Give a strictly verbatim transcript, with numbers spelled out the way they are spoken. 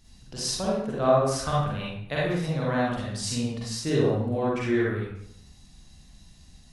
Despite the dog's company, everything around him seemed still more dreary.